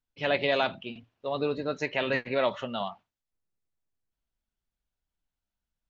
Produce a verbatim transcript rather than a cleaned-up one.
খেলা খেলে লাভ কি? তোমাদের উচিত হচ্ছে খেলা দেখিবার অপশন নেওয়া।